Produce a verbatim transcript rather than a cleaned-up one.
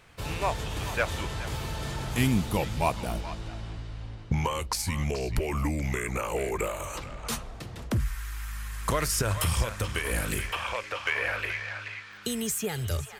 Nossos se asustan. Incomoda. Máximo volumen ahora. Corsa J B L. J B L. Iniciando.